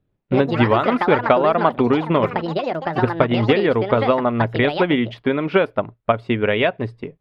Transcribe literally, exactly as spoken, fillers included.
Над диваном сверкала арматура из ножен. Господин Веллер указал нам на кресло величественным жестом. По всей вероятности,